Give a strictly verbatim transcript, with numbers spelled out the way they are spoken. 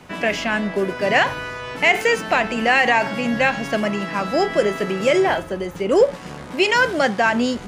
Prashant ಗೋಡ್ಕರ, S S Patil, Raghavendra Hosamani ಹಾಗೂ ಪುರಸಭೆ ಎಲ್ಲ ಸದಸ್ಯರು, ವಿನೋದ್ ಮದ್ದಾನಿ,